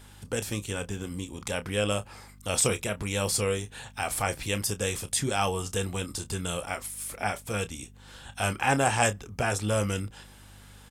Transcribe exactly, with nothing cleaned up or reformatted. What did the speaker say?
bed thinking I didn't meet with Gabriella, uh, sorry, Gabrielle, sorry, at five p m today for two hours, then went to dinner at at thirty. Um, Anna had Baz Luhrmann